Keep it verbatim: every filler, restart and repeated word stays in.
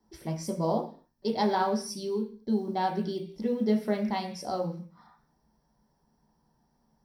flexible. It allows you to navigate through different kinds of